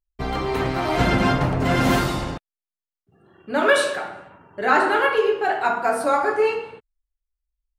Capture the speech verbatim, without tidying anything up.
नमस्कार, राजनामा टीवी पर आपका स्वागत है।